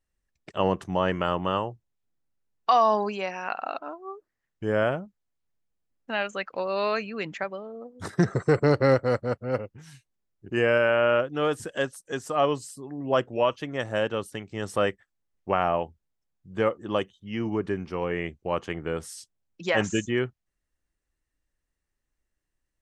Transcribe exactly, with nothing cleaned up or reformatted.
I want my Mau Mau. Oh, yeah. Yeah? And I was like, oh, you in trouble. Yeah. No, it's, it's, it's, I was like watching ahead. I was thinking, it's like, wow, there, like you would enjoy watching this. Yes. And did you?